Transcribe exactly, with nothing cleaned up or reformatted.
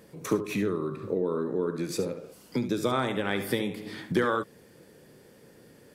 procured or, or des- designed. And I think there are